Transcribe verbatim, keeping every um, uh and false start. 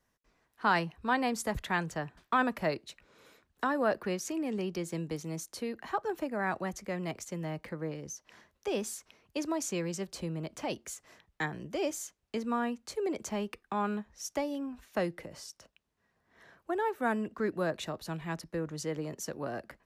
Hi, my name's Steph Tranter. I'm a coach. I work with senior leaders in business to help them figure out where to go next in their careers. This is my series of two-minute takes, and this is my two-minute take on staying focused. When I've run group workshops on how to build resilience at work,